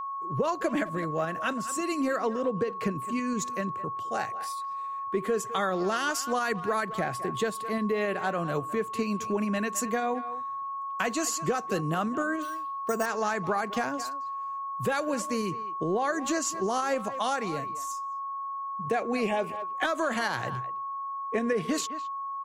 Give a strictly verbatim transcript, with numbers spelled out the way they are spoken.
Welcome, everyone. I'm sitting here a little bit confused and perplexed because our last live broadcast that just ended, I don't know, fifteen, twenty minutes ago, I just got the numbers for that live broadcast. That was the largest live audience that we have ever had in the history